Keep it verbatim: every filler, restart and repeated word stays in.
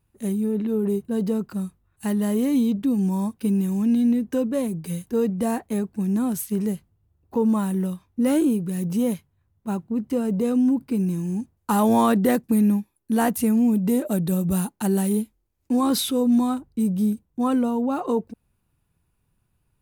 ẹ̀yin olóore lọ́jọ́ kan. Àlàyé yìí dùn mọ́ Kìnìún nínú tó bẹ́ẹ̀ gẹ́ tó dá ẹkùn náà sílẹ̀ kó máa lọ. Lẹ́yìn ìgbà díẹ̀, pàkúté ọdẹ mú Kìnìún. Àwọn ọdẹ pinnu láti mú un dé ọ̀dọ̀ ọba àlàyé. Wọ́n so mọ́ igi, wọ́n lọ wá okùn